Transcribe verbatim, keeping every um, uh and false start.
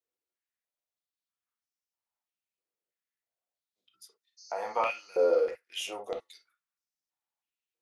أيام بقى ال الجوكر وكده.